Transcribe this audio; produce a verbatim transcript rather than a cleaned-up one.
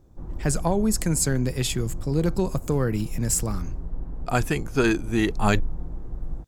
has always concerned the issue of political authority in Islam. I think the the I,